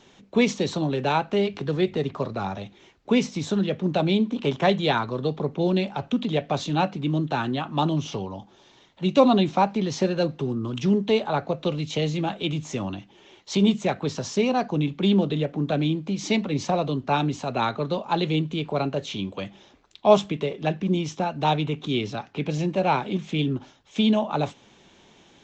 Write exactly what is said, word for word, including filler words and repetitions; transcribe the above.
Queste sono le date che dovete ricordare. Questi sono gli appuntamenti che il C A I di Agordo propone a tutti gli appassionati di montagna, ma non solo. Ritornano infatti le sere d'autunno, giunte alla quattordicesima edizione. Si inizia questa sera con il primo degli appuntamenti, sempre in Sala Don Tamis ad Agordo, alle venti e quarantacinque. Ospite l'alpinista Davide Chiesa, che presenterà il film Fino alla fine.